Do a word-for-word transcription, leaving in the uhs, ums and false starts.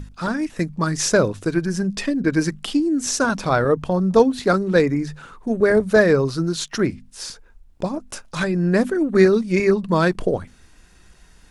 I think myself that it is intended as a keen satire upon those young ladies who wear veils in the streets. But I never will yield my point.